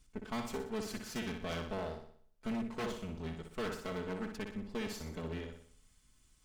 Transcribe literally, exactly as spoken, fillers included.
The concert was succeeded by a ball, unquestionably the first that had ever taken place in Galia.